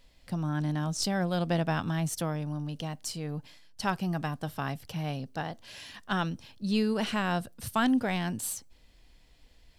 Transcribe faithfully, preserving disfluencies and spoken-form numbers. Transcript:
come on, and I'll share a little bit about my story when we get to talking about the five K. But um, you have fun grants